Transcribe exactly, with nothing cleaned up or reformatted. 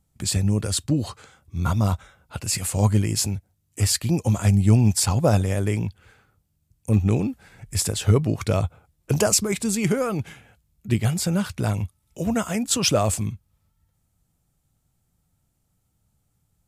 Bisher nur das Buch. Mama hat es ihr vorgelesen. Es ging um einen jungen Zauberlehrling. Und nun ist das Hörbuch da. Das möchte sie hören. Die ganze Nacht lang, ohne einzuschlafen.